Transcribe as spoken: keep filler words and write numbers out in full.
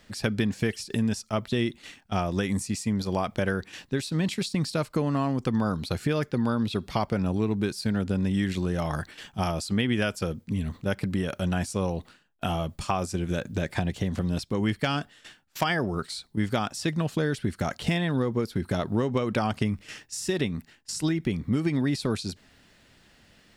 have been fixed in this update. Uh, latency seems a lot better. There's some interesting stuff going on with the M E R Ms. I feel like the M E R Ms are popping a little bit sooner than they usually are. Uh, so maybe that's a, you know, that could be a, a nice little uh, positive that, that kind of came from this. But we've got fireworks, we've got signal flares, we've got cannon rowboats, we've got rowboat docking, sitting, sleeping, moving resources,